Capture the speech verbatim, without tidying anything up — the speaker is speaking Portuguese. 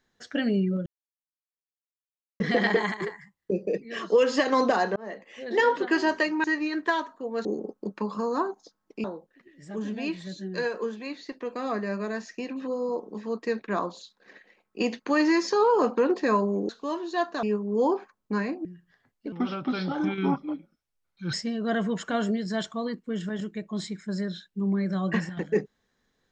para mim hoje. Hoje já não dá, não é? Hoje não, porque eu já tenho mais adiantado com o, o pão ralado e os bifes, uh, os bifes e para cá, olha, agora a seguir vou, vou temperá-los. E depois é só, pronto, é o ovo já está. E o ovo, não é? E agora tenho que... Sim, agora vou buscar os miúdos à escola e depois vejo o que é que consigo fazer no meio da algazarra.